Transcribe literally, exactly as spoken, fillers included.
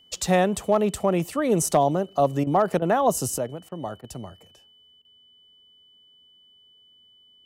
ten twenty twenty-three installment of the market analysis segment from Market to Market.